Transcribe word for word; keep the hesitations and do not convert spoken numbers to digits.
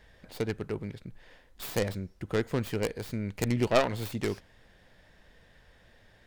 så er det på dopinglisten. Så sagde jeg sådan, du kan jo ikke få en, syre, sådan en kanyl i røven, og så sige det jo.